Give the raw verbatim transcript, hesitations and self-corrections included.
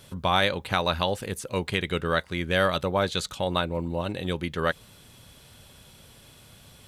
by Ocala Health, it's okay to go directly there. Otherwise, just call nine one one and you'll be direct.